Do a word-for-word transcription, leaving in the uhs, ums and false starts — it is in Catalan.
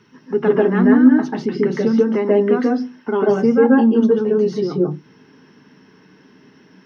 determinant especificacions tècniques per a la seva industrialització.